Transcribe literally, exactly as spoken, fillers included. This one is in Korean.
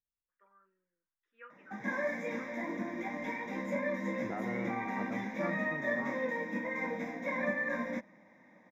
나는 가장 친한 친구랑